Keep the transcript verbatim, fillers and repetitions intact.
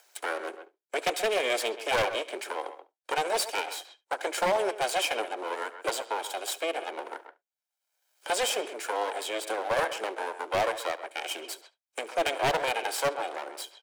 experiment, we continue using P I D control, but in this case, we're controlling the position of the motor as opposed to the speed of the motor. Position control is used in a large number of robotics applications, including automated assembly lines,